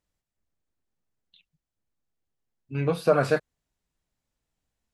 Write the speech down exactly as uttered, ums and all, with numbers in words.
بص انا شايف